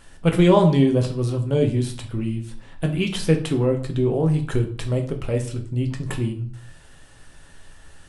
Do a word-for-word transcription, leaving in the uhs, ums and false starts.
But we all knew that it was of no use to grieve, and each set to work to do all he could to make the place look neat and clean.